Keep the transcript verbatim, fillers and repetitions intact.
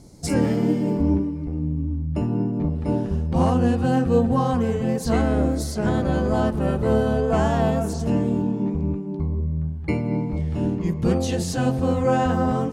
All I've ever wanted is us and a life everlasting. You put yourself around